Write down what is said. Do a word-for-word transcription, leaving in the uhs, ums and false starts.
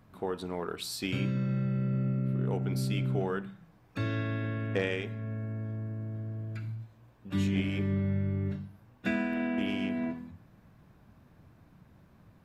chords in order. C, if we open C chord, A, G,